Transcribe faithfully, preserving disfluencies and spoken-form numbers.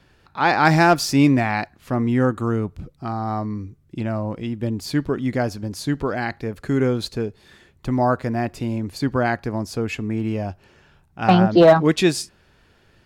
I, I have seen that from your group. Um, you know, you've been super, you guys have been super active. Kudos to, to Mark and that team, super active on social media. Um, Thank you. Which is,